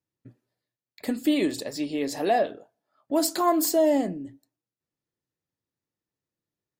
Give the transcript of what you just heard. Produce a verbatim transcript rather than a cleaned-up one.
confused as he hears Hello, Wisconsin!